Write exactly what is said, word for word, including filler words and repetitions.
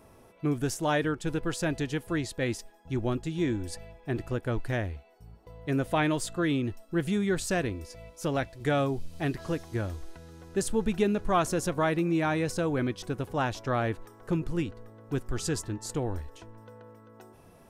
Move the slider to the percentage of free space you want to use and click OK. In the final screen, review your settings, select Go and click Go. This will begin the process of writing the I S O image to the flash drive, complete with persistent storage.